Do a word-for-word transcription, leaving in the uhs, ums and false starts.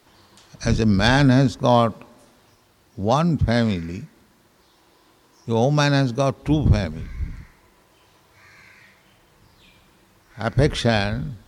as a man has got one family, the woman has got two families. Affection